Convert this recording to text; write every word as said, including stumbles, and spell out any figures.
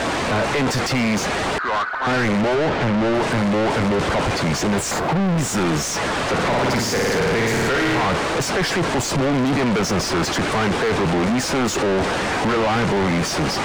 uh, entities who are acquiring more and more and more and more properties, and it squeezes the property sector. It's very hard, especially for small, medium businesses, to find favorable leases or reliable leases.